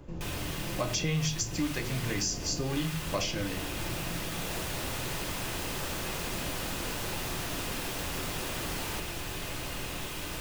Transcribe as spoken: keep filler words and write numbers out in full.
but change is still taking place, slowly but surely.